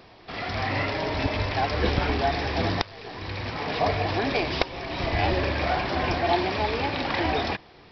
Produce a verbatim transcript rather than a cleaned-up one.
¿Dónde?